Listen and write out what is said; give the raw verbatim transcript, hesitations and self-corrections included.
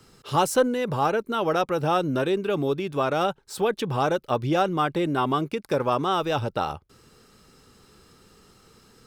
હાસનને ભારતના વડા પ્રધાન નરેન્દ્ર મોદી દ્વારા સ્વચ્છ ભારત અભિયાન માટે નામાંકિત કરવામાં આવ્યા હતા.